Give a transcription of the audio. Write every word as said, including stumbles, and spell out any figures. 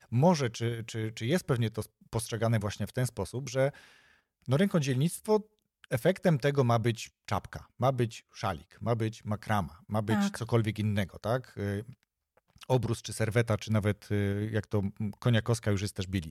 może, czy, czy, czy jest pewnie to postrzegane właśnie w ten sposób, że no rękodzielnictwo, efektem tego ma być czapka, ma być szalik, ma być makrama, ma być tak. cokolwiek innego, tak? Obrus, czy serweta, czy nawet, jak to Koniakowska już jest też